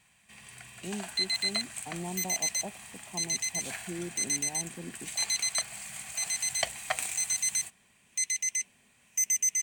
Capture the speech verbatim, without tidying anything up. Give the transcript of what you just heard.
In addition, a number of extra comics have appeared in random issues.